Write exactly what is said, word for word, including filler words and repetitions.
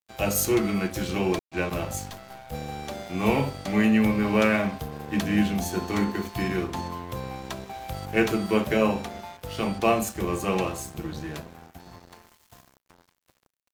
особенно тяжелых для нас. Но мы не унываем и движемся только вперед. Этот бокал шампанского за вас, друзья.